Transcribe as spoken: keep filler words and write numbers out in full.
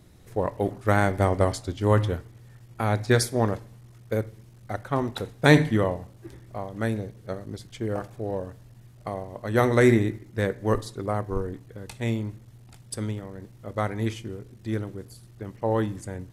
for Oak Drive, Valdosta, Georgia. I just want to, I come to thank you all, uh, mainly, uh, Mister Chair, for uh, a young lady that works at the library uh, came to me on an, about an issue dealing with the employees, and